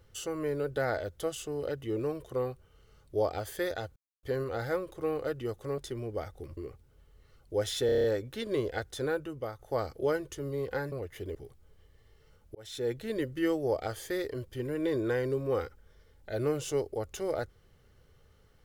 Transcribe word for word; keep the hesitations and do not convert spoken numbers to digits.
Some no da ɛtɔ so aduonu nkron wɔ afe apem ahankron aduɔkron temu baako mu. Wɔhyɛ Guinea atenadu baako a wɔntumi anwɔtwe ne po. Wɔhyɛ Guinea bio wɔ afe mpenu ne nnan no mu a ɛno nso wɔto